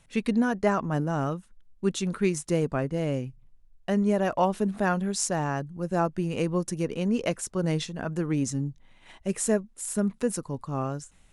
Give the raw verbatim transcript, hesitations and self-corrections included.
She could not doubt my love, which increased day by day, and yet I often found her sad without being able to get any explanation of the reason, except some physical cause.